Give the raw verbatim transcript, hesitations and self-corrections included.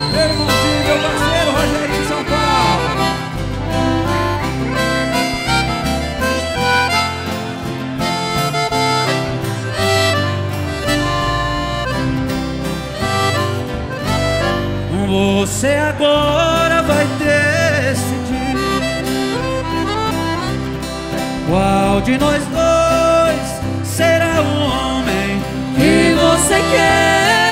Meu irmãozinho, meu parceiro Rogério de São Paulo. Você agora vai decidir qual de nós dois será o homem que você quer.